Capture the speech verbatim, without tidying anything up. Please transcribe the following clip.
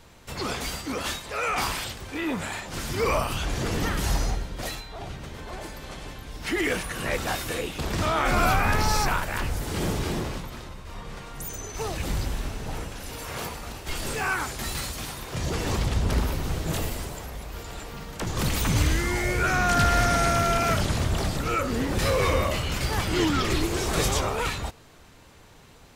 Hier krijg dat mee. Sarah.